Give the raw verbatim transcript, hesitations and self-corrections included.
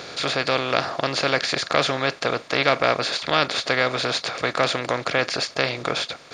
otsuseid olla, on selleks siis kasum ettevõtte igapäevasest majandustegevusest või kasum konkreetsest tehingust.